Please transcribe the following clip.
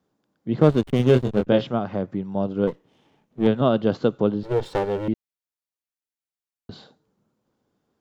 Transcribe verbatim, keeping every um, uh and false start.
Because the changes in the benchmark have been moderate, we have not adjusted policy salaries.